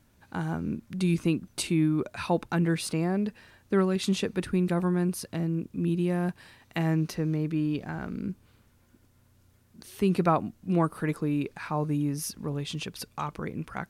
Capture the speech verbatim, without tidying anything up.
Um, do you think to help understand the relationship between governments and media, and to maybe um, think about more critically how these relationships operate in pra-